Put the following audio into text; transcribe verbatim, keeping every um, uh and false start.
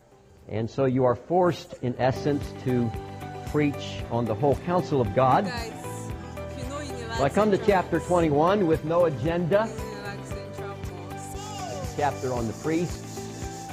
And so you are forced, in essence, to preach on the whole counsel of God. So I come to chapter twenty-one with no agenda. Chapter on the priests.